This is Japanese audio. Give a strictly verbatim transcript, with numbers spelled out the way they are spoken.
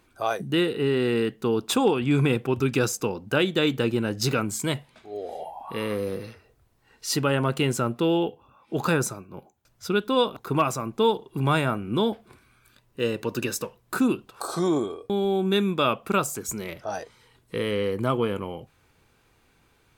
はい、で、えー、と超有名ポッドキャスト大々だけな時間ですね。お、えー、柴山健さんと岡代さんの、それと熊さんと馬やんの、えー、ポッドキャストクーとクーメンバープラスですね、はい、えー、名古屋の